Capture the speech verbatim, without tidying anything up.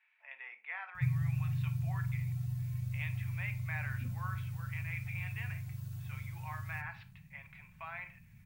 and a gathering room with some board games. And to make matters worse, we're in a pandemic, so you are masked and confined